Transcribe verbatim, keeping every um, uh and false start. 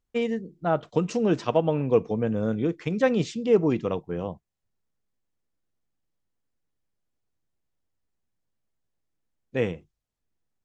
나 곤충을 잡아먹는 걸 보면은 이거 굉장히 신기해 보이더라고요. 네.